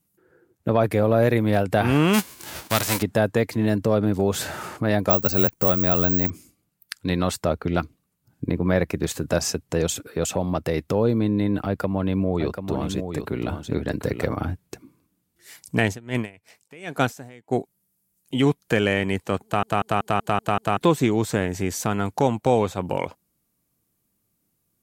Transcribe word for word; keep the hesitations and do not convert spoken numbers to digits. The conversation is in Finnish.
No vaikea olla eri mieltä. Mm. Varsinkin tämä tekninen toimivuus meidän kaltaiselle toimijalle niin, niin nostaa kyllä niin kuin merkitystä tässä, että jos, jos hommat ei toimi, niin aika moni muu aika juttu moni on muu sitten juttu kyllä on yhden tekemään. Että. Näin se menee. Teidän kanssa hei, kun juttelee, niin tota, ta, ta, ta, ta, ta, tosi usein siis sanan composable